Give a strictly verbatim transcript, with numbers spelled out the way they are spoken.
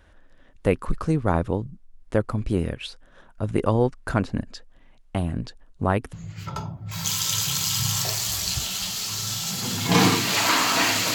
They quickly rivaled their compeers of the old continent and, like